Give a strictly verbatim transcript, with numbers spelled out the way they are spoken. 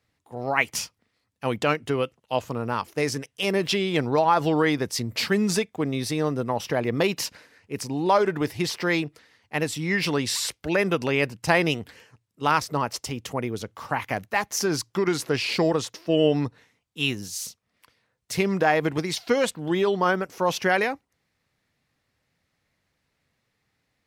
Great. And we don't do it often enough. There's an energy and rivalry that's intrinsic when New Zealand and Australia meet. It's loaded with history, and it's usually splendidly entertaining. Last night's T twenty was a cracker. That's as good as the shortest form is. Tim David, with his first real moment for Australia.